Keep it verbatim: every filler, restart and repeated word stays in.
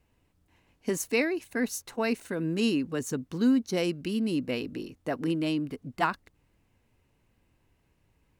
His very first toy from me was a Blue Jay Beanie Baby that we named Doc